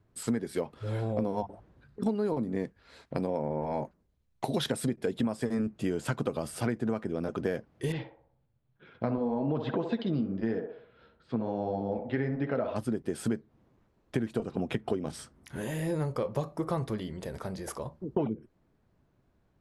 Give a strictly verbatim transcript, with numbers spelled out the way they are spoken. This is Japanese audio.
すめですよ。おあの、ー。日本のようにね、あのここしか滑ってはいけませんっていう策とかされてるわけではなくて、え、あのもう自己責任で、そのゲレンデから外れて滑ってる人とかも結構います。えー、なんかバックカントリーみたいな感じですか？そうです。